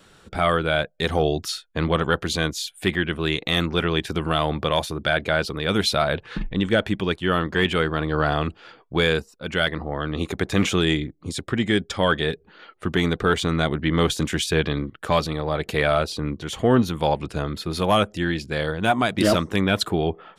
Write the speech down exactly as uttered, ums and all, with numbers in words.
power that it holds and what it represents figuratively and literally to the realm, but also the bad guys on the other side. And you've got people like Euron Greyjoy running around with a dragon horn, and he could potentially, he's a pretty good target for being the person that would be most interested in causing a lot of chaos. And there's horns involved with him. So there's a lot of theories there. And that might be yep. something that's cool.